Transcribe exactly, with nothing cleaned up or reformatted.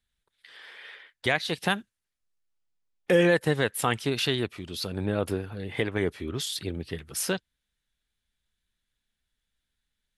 Gerçekten evet, evet, sanki şey yapıyoruz, hani ne adı, hani helva yapıyoruz, irmik helvası.